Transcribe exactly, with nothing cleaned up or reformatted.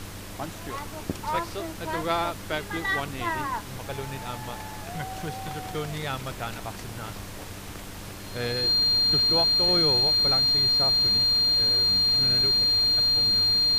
Sakso natuga perplik one eighty makalunid amma mustutuni amma kana kaksina eh tustuak to yo balanse isaafuni eh nunalu at pomno